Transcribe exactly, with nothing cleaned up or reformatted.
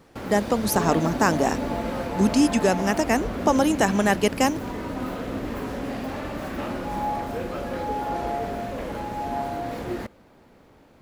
dan pengusaha rumah tangga. Budi juga mengatakan pemerintah menargetkan